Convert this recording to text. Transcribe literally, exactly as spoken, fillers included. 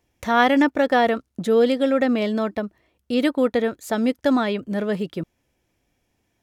ധാരണപ്രകാരം ജോലികളുടെ മേൽനോട്ടം ഇരു കൂട്ടരും സംയുക്തമായും നിർവഹിക്കും